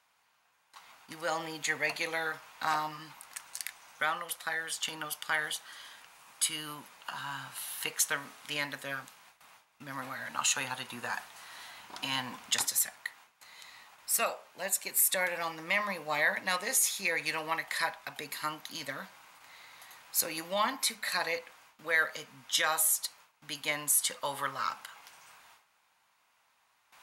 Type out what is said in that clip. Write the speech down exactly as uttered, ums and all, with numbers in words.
You will need your regular um, round nose pliers, chain nose pliers to uh, fix the, the end of the memory wire, and I'll show you how to do that in just a sec. So let's get started on the memory wire. Now this here, you don't want to cut a big hunk either. So you want to cut it where it just begins to overlap.